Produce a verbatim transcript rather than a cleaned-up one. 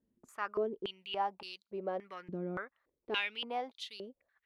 ছাগন India gate বিমানবন্দৰৰ terminal three